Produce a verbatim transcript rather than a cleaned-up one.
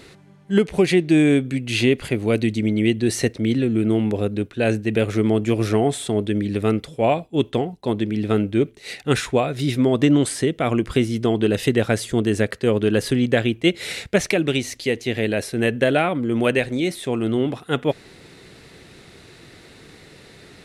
Le projet de budget prévoit de diminuer de sept mille le nombre de places d'hébergement d'urgence en deux mille vingt-trois, autant qu'en deux mille vingt-deux. Un choix vivement dénoncé par le président de la Fédération des acteurs de la solidarité, Pascal Brice, qui a tiré la sonnette d'alarme le mois dernier sur le nombre important